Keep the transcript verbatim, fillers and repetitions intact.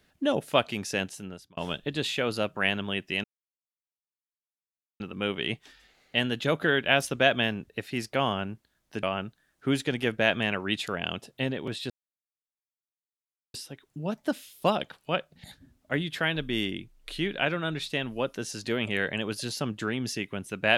no fucking sense in this moment. It just shows up randomly at the end of the movie. And the Joker asks the Batman if he's gone, the gone, who's going to give Batman a reach around? And it was just, just like, what the fuck? What are you trying to be cute? I don't understand what this is doing here. And it was just some dream sequence that Batman